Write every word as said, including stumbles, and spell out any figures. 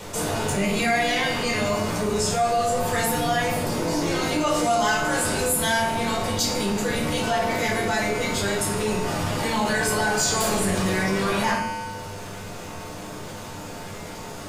And here I am, you know, through the struggles of prison life. You know, you go through a lot. Prison is not, you know, picture pink, pretty pink like everybody picture it to be. You know, there's a lot of struggles in there, and you know, you have